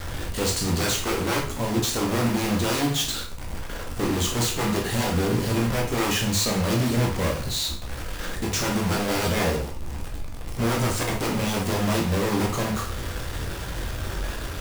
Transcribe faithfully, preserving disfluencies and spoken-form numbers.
as to the desperate work on which they were to be engaged. It was whispered that Hannibal had in preparation some mighty enterprise. It troubled them not at all, nor the thought that many of them might never look on